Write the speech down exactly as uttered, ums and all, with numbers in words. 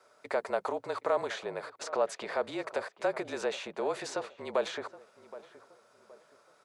как на крупных промышленных, складских объектах, так и для защиты офисов, небольших